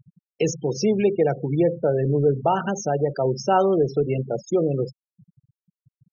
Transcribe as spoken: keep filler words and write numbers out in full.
Es posible que la cubierta de nubes bajas haya causado desorientación en los